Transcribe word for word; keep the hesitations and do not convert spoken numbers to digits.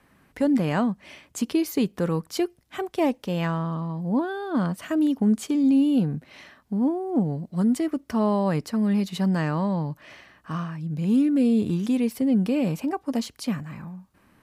표인데요. 지킬 수 있도록 쭉 함께 할게요. 와, 삼이공칠 님. 오, 언제부터 애청을 해주셨나요? 아, 이 매일매일 일기를 쓰는 게 생각보다 쉽지 않아요.